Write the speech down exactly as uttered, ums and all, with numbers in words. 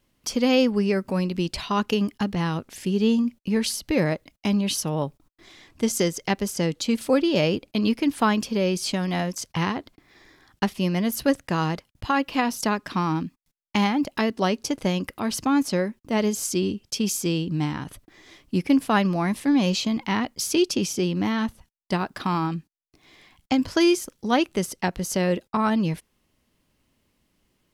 Today we are going to be talking about feeding your spirit and your soul. This is episode two forty-eight, and you can find today's show notes at a few minutes with god podcast dot com. And I'd like to thank our sponsor, that is C T C Math. You can find more information at c t c math dot com. And please like this episode on your